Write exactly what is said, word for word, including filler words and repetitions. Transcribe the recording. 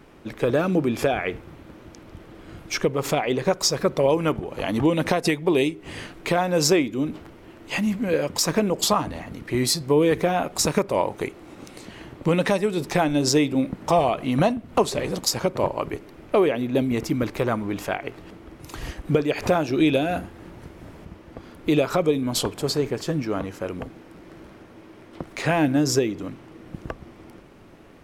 الكلام بالفاعل شو بفاعلك قصك الطواو نبوه يعني بونا كاتيك بلي كان زيد يعني قصك النقصان يعني بيسد بويك قصك الطواو كي بونا كاتيك كان زيد قائما أو سائدا قصك الطواو بيت أو يعني لم يتم الكلام بالفاعل بل يحتاج إلى إلى خبر منصوب توسيك تنجواني فرمو كان زيد